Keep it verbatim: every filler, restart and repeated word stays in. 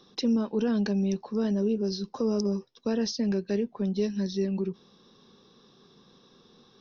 umutima urangamiye ku bana wibaza uko babaho twarasengaga ariko njye nkazenguruka